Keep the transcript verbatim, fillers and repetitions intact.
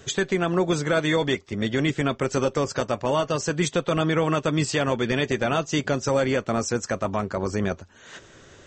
Штети на многу згради и објекти, меѓу нив и на Председателската палата, седиштето на мировната мисија на Обединетите нации и Канцеларијата на Светската банка во земјата.